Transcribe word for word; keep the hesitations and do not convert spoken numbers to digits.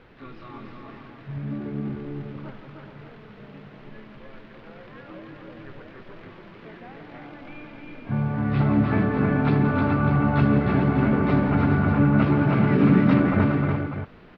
goes on.